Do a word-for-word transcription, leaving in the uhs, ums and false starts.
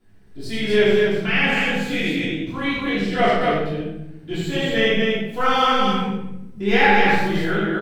to see this massive city, pre-constructed, descending from the atmosphere